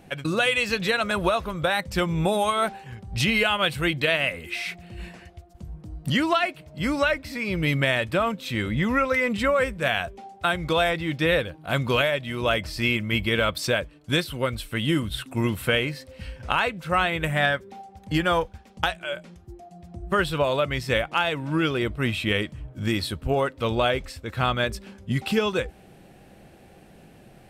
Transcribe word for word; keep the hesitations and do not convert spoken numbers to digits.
Ladies and gentlemen, welcome back to more Geometry Dash. You like you like seeing me mad, don't you? You really enjoyed that. I'm glad you did. I'm glad you like seeing me get upset. This one's for you, Screwface. I'm trying to have, you know, I uh, first of all, let me say, I really appreciate the support, the likes, the comments. You killed it.